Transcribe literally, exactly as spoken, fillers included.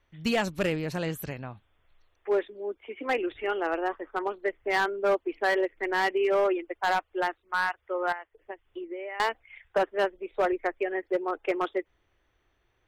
días previos al estreno? Pues muchísima ilusión, la verdad. Estamos deseando pisar el escenario y empezar a plasmar todas esas ideas, todas esas visualizaciones de mo- que hemos hecho